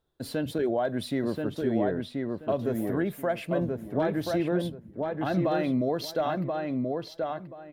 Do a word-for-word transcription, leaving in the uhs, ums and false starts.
Essentially a wide receiver Essentially for two wide years. Receiver for of, the years. Three freshman, of the three wide reshevers, wide receivers, I'm buying more stock. I'm buying more stock